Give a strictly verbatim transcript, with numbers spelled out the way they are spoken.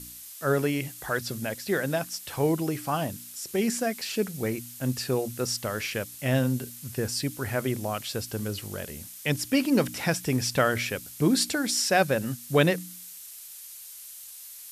early parts of next year, and that's totally fine. SpaceX should wait until the Starship and the Super Heavy launch system is ready. And speaking of testing Starship, Booster seven, when it